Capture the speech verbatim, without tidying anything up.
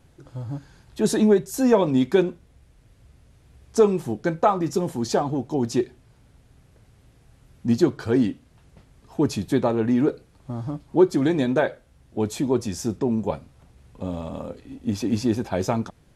就是因为只要你跟政府、跟当地政府相互勾结，你就可以获取最大的利润。我九零年代我去过几次东莞，呃，一些一些是台商港，